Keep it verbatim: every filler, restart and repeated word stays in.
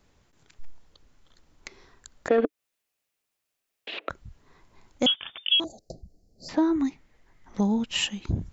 самый лучший